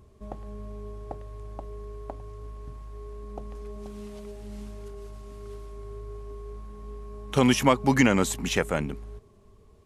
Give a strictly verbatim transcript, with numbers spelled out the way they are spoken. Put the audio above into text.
Tanışmak bugüne nasipmiş efendim.